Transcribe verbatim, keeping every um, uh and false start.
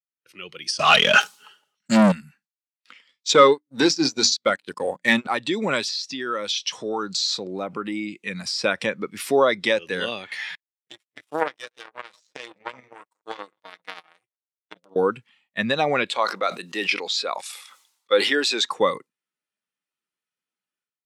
if nobody saw you. Mm. So this is the spectacle, and I do want to steer us towards celebrity in a second, but before I get Good there, luck. before I get there, I want to say one more quote by Guy Debord, and then I want to talk about the digital self. But here's his quote.